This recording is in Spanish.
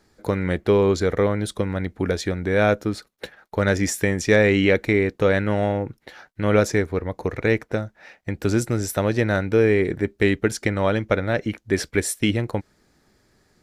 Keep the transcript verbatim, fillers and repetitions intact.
con métodos erróneos, con manipulación de datos, con asistencia de I A que todavía no, no lo hace de forma correcta. Entonces nos estamos llenando de, de papers que no valen para nada y desprestigian